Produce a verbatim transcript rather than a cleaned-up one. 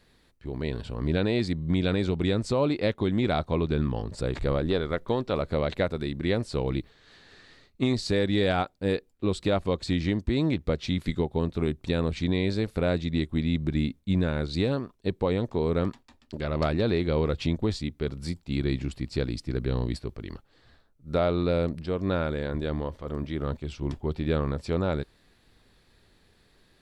più o meno, insomma, milanesi, milaneso Brianzoli, ecco il miracolo del Monza. Il Cavaliere racconta la cavalcata dei Brianzoli in Serie A. Eh, lo schiaffo a Xi Jinping, il Pacifico contro il piano cinese, fragili equilibri in Asia, e poi ancora Garavaglia Lega, ora cinque sì per zittire i giustizialisti, l'abbiamo visto prima. Dal Giornale andiamo a fare un giro anche sul Quotidiano Nazionale.